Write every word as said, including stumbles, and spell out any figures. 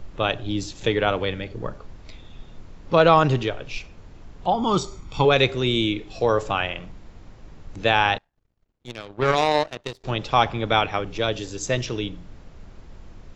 but he's figured out a way to make it work. But on to Judge. Almost poetically horrifying that, you know, we're all at this point talking about how Judge is essentially